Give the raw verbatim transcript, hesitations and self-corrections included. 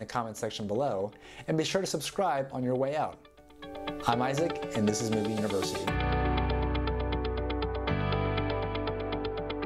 the comment section below, and be sure to subscribe on your way out. I'm Isaac, and this is Movie University.